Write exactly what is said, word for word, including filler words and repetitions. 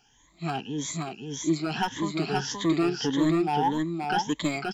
Yeah, is uh, is is very helpful to the students to learn more because they can